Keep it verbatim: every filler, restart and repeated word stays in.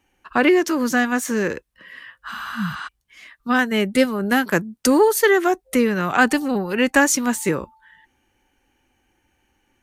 ありがとうございます。はあ。まあね、でもなんかどうすればっていうのは、あ、でもレターしますよ。